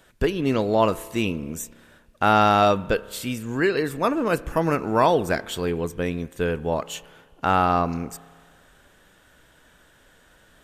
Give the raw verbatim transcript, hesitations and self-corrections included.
been in a lot of things, uh, but she's really, it's one of her most prominent roles, actually, was being in Third Watch. Um,